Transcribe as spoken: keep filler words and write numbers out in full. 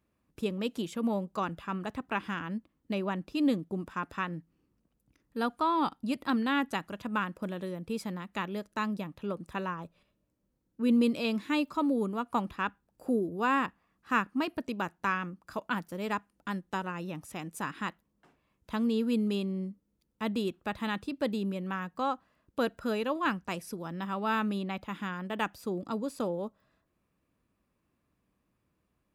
เพียงไม่กี่ชั่วโมงก่อนทำรัฐประหารในวันที่หนึ่งกุมภาพันธ์แล้วก็ยึดอำนาจจากรัฐบาลพลเรือนที่ชนะการเลือกตั้งอย่างถล่มทลายวินมินเองให้ข้อมูลว่ากองทัพขู่ว่าหากไม่ปฏิบัติตามเขาอาจจะได้รับอันตรายอย่างแสนสาหัสทั้งนี้วินมินอดีตประธานาธิบดีเมียนมาก็เปิดเผยระหว่างไต่สวนนะคะว่ามีนายทหารระดับสูงอาวุโส